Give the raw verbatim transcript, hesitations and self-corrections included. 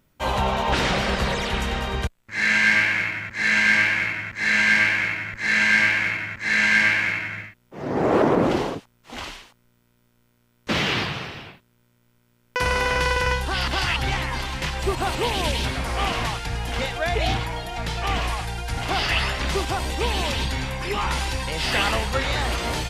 Get ready! It's not over yet!